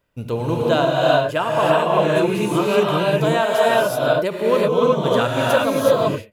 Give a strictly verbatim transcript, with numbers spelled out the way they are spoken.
गुंतवणूकदार ज्या पावंड्यार तयार आसता ते पळोवन म्हज्या